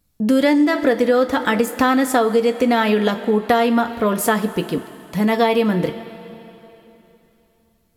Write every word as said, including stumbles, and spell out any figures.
ദുരന്ത പ്രതിരോധ അടിസ്ഥാന സൗകര്യത്തിനായുള്ള കൂട്ടായ്മ പ്രോത്സാഹിപ്പിക്കും ധനകാര്യമന്ത്രി.